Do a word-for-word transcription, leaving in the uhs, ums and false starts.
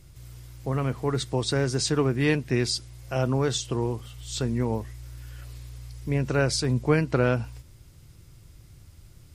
Una mejor esposa es de ser obedientes a nuestro Señor. Mientras se encuentra